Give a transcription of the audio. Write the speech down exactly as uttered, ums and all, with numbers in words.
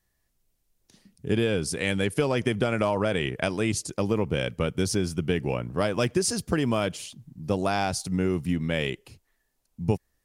It is, and they feel like they've done it already, at least a little bit, but this is the big one, right? Like, this is pretty much the last move you make before